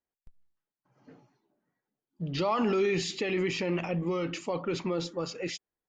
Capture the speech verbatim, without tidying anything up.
John Lewis television advert for Christmas was extremely popular.